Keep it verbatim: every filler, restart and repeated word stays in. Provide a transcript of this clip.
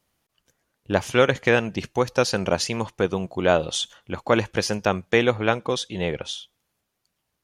Las flores quedan dispuestas en racimos pedunculados, los cuales presentan pelos blancos y negros.